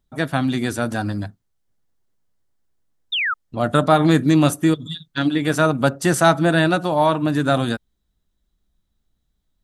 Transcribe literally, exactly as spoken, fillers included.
क्या फैमिली के साथ जाने में? वाटर पार्क में इतनी मस्ती होती है फैमिली के साथ, बच्चे साथ में रहे ना तो और मजेदार हो जाता